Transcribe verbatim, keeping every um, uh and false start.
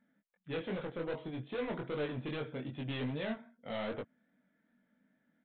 Я сегодня хотел бы обсудить тему, которая интересна и тебе, и мне. Это